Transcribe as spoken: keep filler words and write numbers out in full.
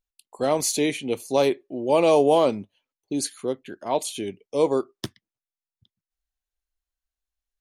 Ground station to flight one oh one. Please correct your altitude. Over.